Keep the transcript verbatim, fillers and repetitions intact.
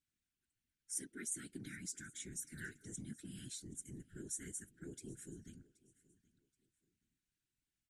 Suprasecondary structures can act as nucleations in the process of protein folding.